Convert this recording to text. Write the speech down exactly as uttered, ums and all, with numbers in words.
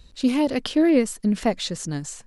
She had a curious infectiousness.